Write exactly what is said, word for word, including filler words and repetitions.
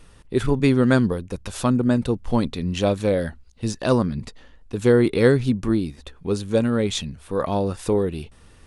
It will be remembered that the fundamental point in Javert, his element, the very air he breathed, was veneration for all authority.